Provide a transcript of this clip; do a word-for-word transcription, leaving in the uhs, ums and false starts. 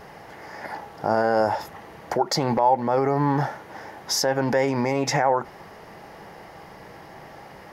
uh, fourteen baud modem, seven bay mini tower